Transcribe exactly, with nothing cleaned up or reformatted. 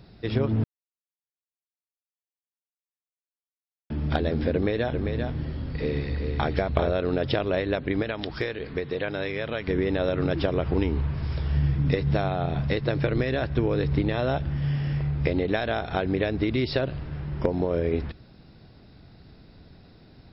Ellos a la enfermera, enfermera eh, acá para dar una charla. Es la primera mujer veterana de guerra que viene a dar una charla a Junín. Esta, esta enfermera estuvo destinada en el ARA Almirante Irízar como